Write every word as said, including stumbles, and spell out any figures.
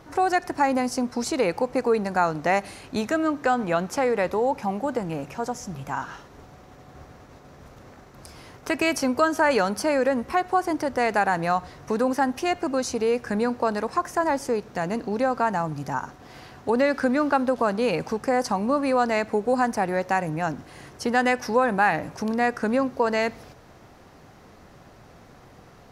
프로젝트 파이낸싱 부실이 꼽히고 있는 가운데 이금융권 연체율에도 경고등이 켜졌습니다. 특히 증권사의 연체율은 팔 퍼센트대에 달하며 부동산 피에프 부실이 금융권으로 확산할 수 있다는 우려가 나옵니다. 오늘 금융감독원이 국회 정무위원회에 보고한 자료에 따르면 지난해 구월 말 국내 금융권의